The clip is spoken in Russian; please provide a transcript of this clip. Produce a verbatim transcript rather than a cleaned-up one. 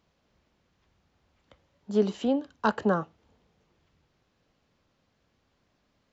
дельфин окна